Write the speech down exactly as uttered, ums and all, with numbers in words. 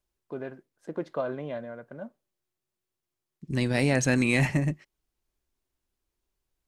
उधर से कुछ कॉल नहीं आने वाला था ना? नहीं भाई, ऐसा नहीं है।